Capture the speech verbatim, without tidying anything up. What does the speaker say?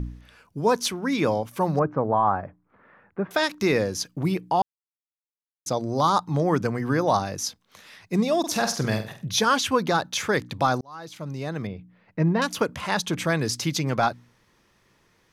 What's real from what's a lie? The fact is, we all a lot more than we realize. In the Old Testament, Joshua got tricked by lies from the enemy, and that's what Pastor Trent is teaching about.